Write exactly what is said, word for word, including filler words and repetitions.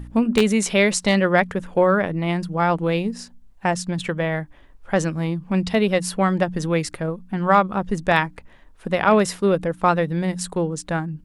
"Won't Daisy's hair stand erect with horror at Nan's wild ways?" asked Mister Bear, presently, when Teddy had swarmed up his waistcoat and Rob up his back, for they always flew at their father the minute school was done.